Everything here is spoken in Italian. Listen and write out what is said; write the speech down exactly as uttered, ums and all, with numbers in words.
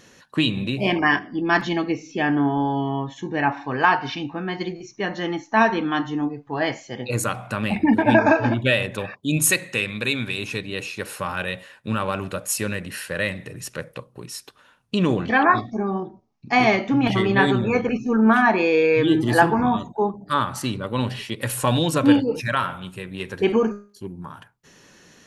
Eh, Quindi, ma immagino che siano super affollati, cinque metri di spiaggia in estate, immagino che può essere. esattamente, quindi ti ripeto, in settembre invece riesci a fare una valutazione differente rispetto a questo. Tra Inoltre, l'altro, ti eh, tu mi hai dicevo nominato io, Vietri sul mare, Vietri mh, la sul mare. conosco. Ah, sì, la conosci? È famosa per le Sì, ceramiche Vietri le sul mare.